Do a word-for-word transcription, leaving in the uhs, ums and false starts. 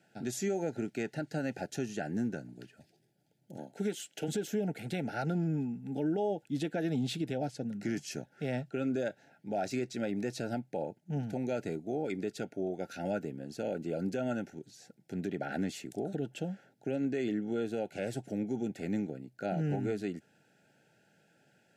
근데 수요가 그렇게 탄탄하게 받쳐주지 않는다는 거죠. 어. 그게 전세 수요는 굉장히 많은 걸로 이제까지는 인식이 되어 왔었는데. 그렇죠. 예. 그런데 뭐 아시겠지만 임대차 삼 법 음. 통과되고 임대차 보호가 강화되면서 이제 연장하는 분들이 많으시고. 그렇죠. 그런데 일부에서 계속 공급은 되는 거니까 음. 거기에서 일